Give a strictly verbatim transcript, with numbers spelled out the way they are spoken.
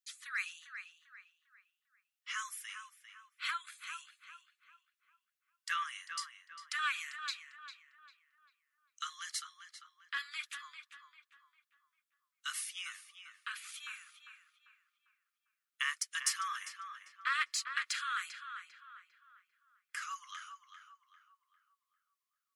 Three. Healthy. Healthy. Diet. Diet. A little. A little. A few. A few. At a time. At a time. Cola.